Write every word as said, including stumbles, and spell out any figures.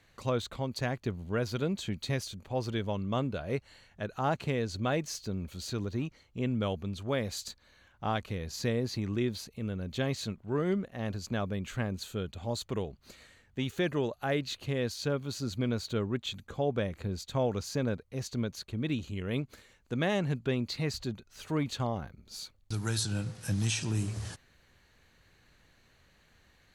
Close contact of a resident who tested positive on Monday at Arcare's Maidstone facility in Melbourne's West. Arcare says he lives in an adjacent room and has now been transferred to hospital. The Federal Aged Care Services Minister Richard Colbeck has told a Senate Estimates Committee hearing the man had been tested three times. The resident initially